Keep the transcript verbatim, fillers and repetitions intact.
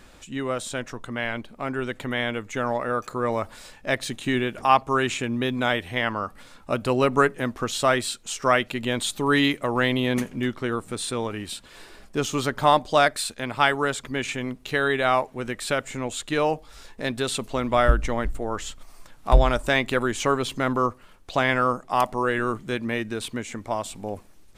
U S Central Command, under the command of General Eric Kurilla, executed Operation Midnight Hammer, a deliberate and precise strike against three Iranian nuclear facilities. This was a complex and high-risk mission carried out with exceptional skill and discipline by our joint force. I want to thank every service member, planner, operator that made this mission possible.